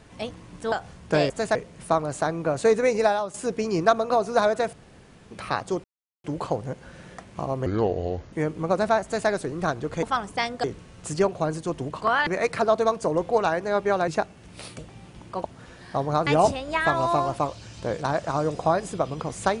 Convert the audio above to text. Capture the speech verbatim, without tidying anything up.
哎，左对，这才放了三个，所以这边已经来到四兵营。那门口是不是还会再塔做堵口呢？好，没有哦，因为门口再放再塞个水晶塔，你就可以放了三个，直接用环石做堵口。这边哎，看到对方走了过来，那要不要来一下？够。好，我们看有放了放了放了，对，来，然后用环石把门口塞。